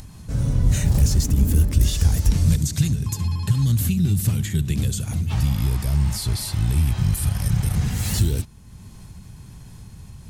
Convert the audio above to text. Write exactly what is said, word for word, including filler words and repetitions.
Es ist die Wirklichkeit. Wenn's klingelt, kann man viele falsche Dinge sagen, die ihr ganzes Leben verändern. Zur